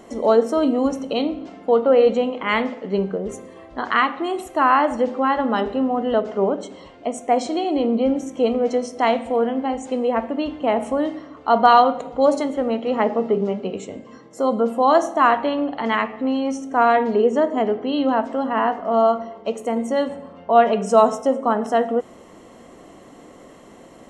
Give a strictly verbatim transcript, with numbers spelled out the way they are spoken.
is also used in photoaging and wrinkles. Now, acne scars require a multimodal approach, especially in Indian skin, which is type four and five skin. We have to be careful about post-inflammatory hyperpigmentation. So before starting an acne scar laser therapy, you have to have a extensive or exhaustive consult with